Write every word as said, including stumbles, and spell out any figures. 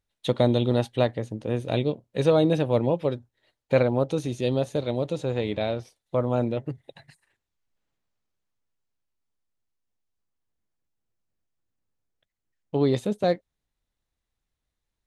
chocando algunas placas. Entonces, algo, esa vaina se formó por terremotos y si hay más terremotos se seguirá formando. Uy, esta está,